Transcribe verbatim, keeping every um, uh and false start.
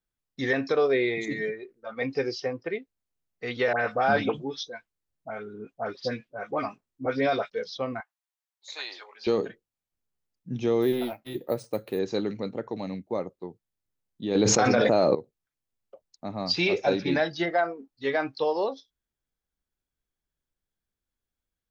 Y dentro de la mente de Sentry, ella va y busca al, al, al bueno, más bien a la persona. Sí, yo, yo vi ah. hasta que se lo encuentra como en un cuarto y él está Ándale. sentado. Ajá, sí, al final llegan, llegan todos